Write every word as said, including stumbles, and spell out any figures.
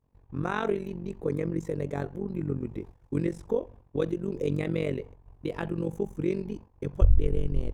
maaro liɗɗi ko ñamri Sénégal ɓurdi lollude UNESCO waɗi ɗum e ñamele ɗe aduna fof rendi e poɗɗe renede